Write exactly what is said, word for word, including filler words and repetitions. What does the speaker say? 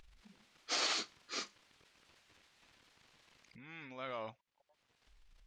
Hum, legal.